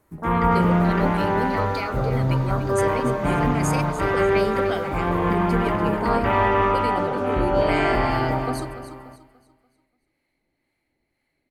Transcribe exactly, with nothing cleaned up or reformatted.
Từ lúc mà nói chuyện với nhau, trao cái lời bạn nhóm, mình sẽ thấy được một cái mindset rất là hay, rất là lạ, mình chưa bao giờ nghĩ tới. Bởi vì là mình là người là có xúc